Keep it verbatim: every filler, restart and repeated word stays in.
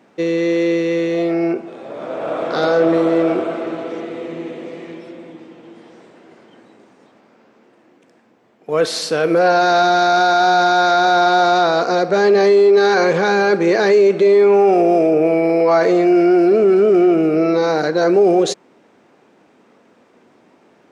آمين. والسماء بنيناها بأيد وإنا لموسى